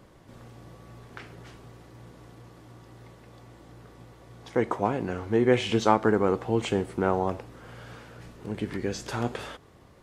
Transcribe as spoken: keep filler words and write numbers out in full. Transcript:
It's very quiet now. Maybe I should just operate it by the pole chain from now on. I'll give you guys the top.